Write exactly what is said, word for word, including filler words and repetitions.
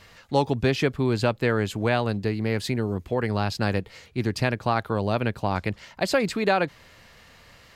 local bishop who is up there as well, and uh, you may have seen her reporting last night at either ten o'clock or eleven o'clock. And I saw you tweet out a